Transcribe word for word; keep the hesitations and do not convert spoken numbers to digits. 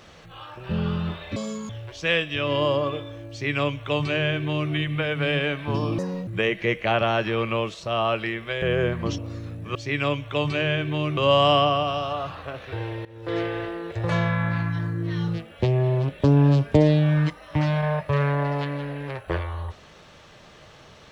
Señor, si non comemos nin bebemos, de que carallo nos alimemos? Si non comemos ah.